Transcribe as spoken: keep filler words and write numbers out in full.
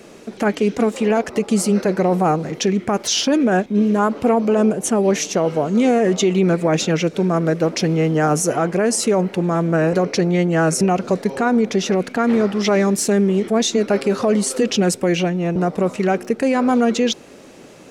takiej profilaktyki zintegrowanej, czyli patrzymy na problem całościowo. Nie dzielimy właśnie, że tu mamy do czynienia z agresją, tu mamy do czynienia z narkotykami czy środkami odurzającymi. Właśnie takie holistyczne spojrzenie na profilaktykę. Ja mam nadzieję, że